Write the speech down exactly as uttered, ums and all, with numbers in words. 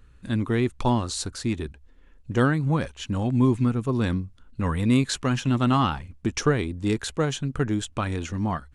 and grave pause succeeded, during which no movement of a limb nor any expression of an eye betrayed the expression produced by his remark.